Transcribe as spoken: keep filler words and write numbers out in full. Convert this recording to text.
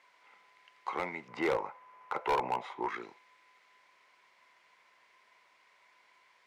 кроме дела, которому он служил.